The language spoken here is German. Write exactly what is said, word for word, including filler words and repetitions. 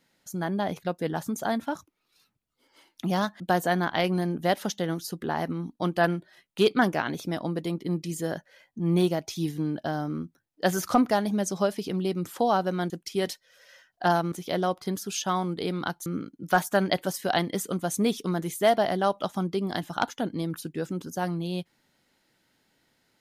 auseinander. Ich glaube, wir lassen es einfach. Ja, bei seiner eigenen Wertvorstellung zu bleiben. Und dann geht man gar nicht mehr unbedingt in diese negativen, ähm, also es kommt gar nicht mehr so häufig im Leben vor, wenn man akzeptiert, ähm, sich erlaubt hinzuschauen und eben was dann etwas für einen ist und was nicht. Und man sich selber erlaubt, auch von Dingen einfach Abstand nehmen zu dürfen und zu sagen, nee,